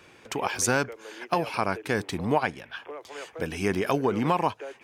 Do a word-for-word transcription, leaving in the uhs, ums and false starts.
أحزاب أو حركات معينة، بل هي لأول مرة